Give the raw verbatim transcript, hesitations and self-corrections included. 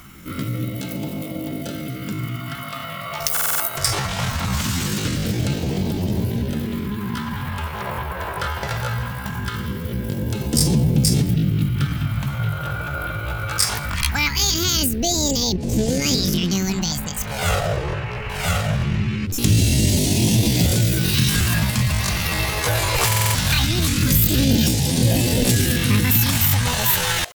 Pleasure doing business. I need to see. I must use some medicine.